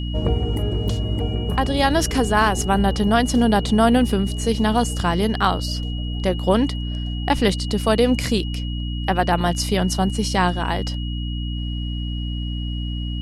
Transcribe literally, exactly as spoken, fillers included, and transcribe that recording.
Adrianus Casals wanderte neunzehnhundertneunundfünfzig nach Australien aus. Der Grund? Er flüchtete vor dem Krieg. Er war damals vierundzwanzig Jahre alt.